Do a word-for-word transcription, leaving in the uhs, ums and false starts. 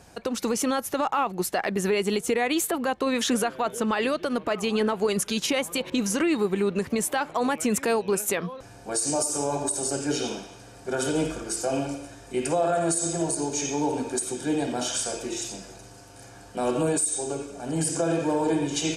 О том, что восемнадцатого августа обезвредили террористов, готовивших захват самолета, нападение на воинские части и взрывы в людных местах Алматинской области. восемнадцатого августа задержаны гражданин Кыргызстана и два ранее судимых за общеуголовные преступления наших соотечественников. На одной из сходок они избрали главарем ячейки